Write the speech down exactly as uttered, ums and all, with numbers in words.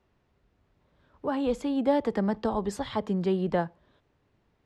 وهي سيدة تتمتع بصحة جيدة